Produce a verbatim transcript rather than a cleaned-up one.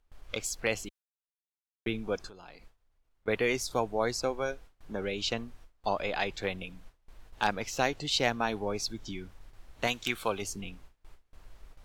express it, bring word to life. Whether it's for voiceover, narration, or A I training, I'm excited to share my voice with you. Thank you for listening.